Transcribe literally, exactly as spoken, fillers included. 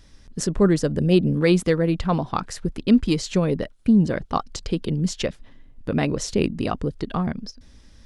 The supporters of the maiden raised their ready tomahawks with the impious joy that fiends are thought to take in mischief, but Magua stayed the uplifted arms.